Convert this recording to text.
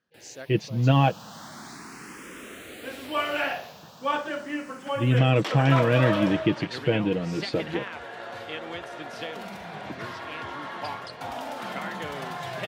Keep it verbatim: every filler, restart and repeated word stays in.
it's not this is where it at. Go out there, beat it for twenty the amount of time or energy that gets expended on this subject. In Winston-Salem, here's Andrew Park.